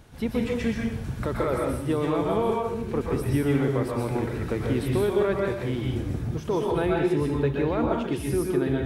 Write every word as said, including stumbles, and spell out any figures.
Типа чуть-чуть как раз сделаем обзор и протестируем и посмотрим, какие стоит брать, какие нет. Ну что, установили сегодня такие лампочки, ссылки на них